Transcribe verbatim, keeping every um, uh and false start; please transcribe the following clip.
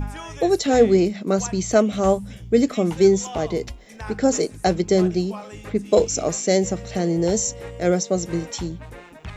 Over time, we must be somehow really convinced by it, because it evidently cripples our sense of cleanliness and responsibility.